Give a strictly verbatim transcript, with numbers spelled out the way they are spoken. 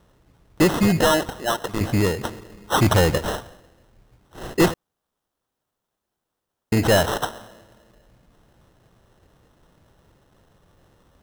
If you don't want to be viewed, he told us. If you guessed.